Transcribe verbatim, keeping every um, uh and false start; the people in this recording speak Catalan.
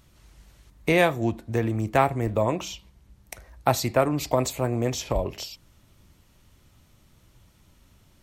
He hagut de limitar-me, doncs, a citar uns quants fragments solts.